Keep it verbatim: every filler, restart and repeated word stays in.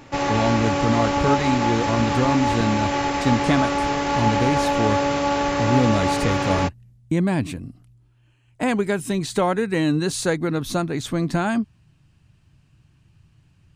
along with Bernard Purdy on the drums and uh, Jim Kemick on the bass for a real nice take on Imagine. And we got things started in this segment of Sunday Swing Time